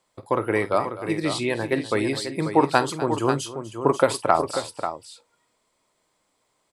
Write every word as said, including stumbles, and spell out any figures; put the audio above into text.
la cort grega i dirigí en aquell país importants conjunts orquestrals.